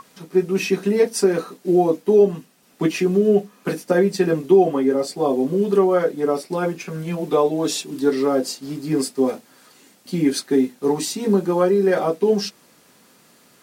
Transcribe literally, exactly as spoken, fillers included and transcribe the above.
В предыдущих лекциях о том, почему представителям дома Ярослава Мудрого, Ярославичам, не удалось удержать единство Киевской Руси, мы говорили о том, что